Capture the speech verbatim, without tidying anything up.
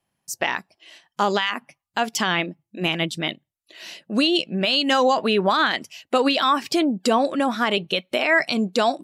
back, a lack of time management. We may know what we want, but we often don't know how to get there and don't